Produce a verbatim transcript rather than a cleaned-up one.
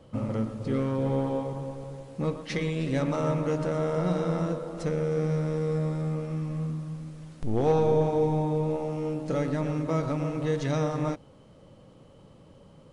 मृत्यो मुक्षीयमामृतात् ॐ त्र्यम्बकं यजामहे